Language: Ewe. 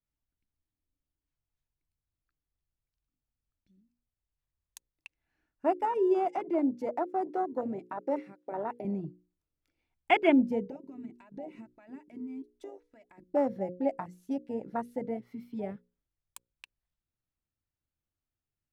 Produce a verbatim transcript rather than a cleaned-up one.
Ʋe ka ɣie eɖem dze eƒe dɔ gɔme abe hakpala ene? Eɖem dze dɔ gɔme abe hakpala ene tso ƒe akpe eve kple asieke va se ɖe fifia.